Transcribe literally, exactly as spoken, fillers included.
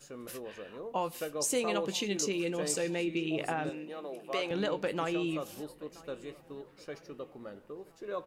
of seeing an opportunity and also maybe um, being a little bit naive.